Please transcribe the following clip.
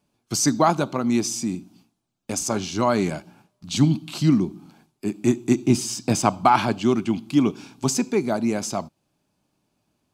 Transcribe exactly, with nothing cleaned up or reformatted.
Você guarda para mim esse, essa joia de um quilo, essa barra de ouro de um quilo. Você pegaria essa